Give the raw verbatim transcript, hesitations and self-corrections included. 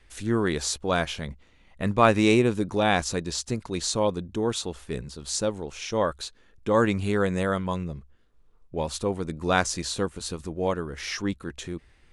furious splashing, and by the aid of the glass I distinctly saw the dorsal fins of several sharks darting here and there among them, whilst over the glassy surface of the water a shriek or two